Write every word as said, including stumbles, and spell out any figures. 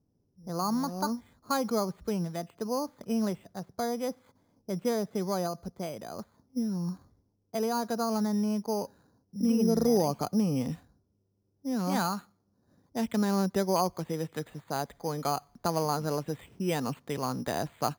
lammatta, high-growth spring vegetables, English asparagus ja Jersey royal potatoes. Joo. Eli aika tällainen niinku niin ruoka, niin. Joo. Joo. Ehkä meillä on nyt joku aukko sivistyksessä, että kuinka tavallaan sellaisessa hienossa tilanteessa